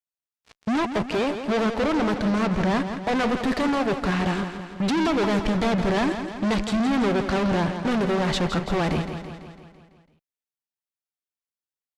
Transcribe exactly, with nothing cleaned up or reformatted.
No oke gũgakorwo na matu ma mbura ona gũtuĩka no gũkara. Ngiuma gũgatinda mbura na kiumia no gũkaura no nĩ gũgacoka kware.